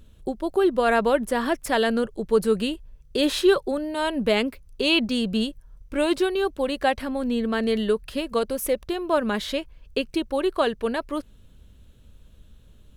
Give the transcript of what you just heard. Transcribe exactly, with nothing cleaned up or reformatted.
উপকূল বরাবর জাহাজ চালানোর উপযোগী, এশীয় উন্নয়ন ব্যাঙ্ক এডিবি, প্রয়োজনীয় পরিকাঠামো নির্মাণের লক্ষ্যে গত সেপ্টেম্বর মাসে একটি পরিকল্পনা প্রস্তুত করে।